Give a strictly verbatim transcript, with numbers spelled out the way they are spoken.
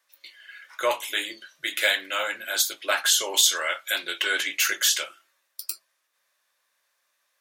Gottlieb became known as the Black Sorcerer and the Dirty Trickster.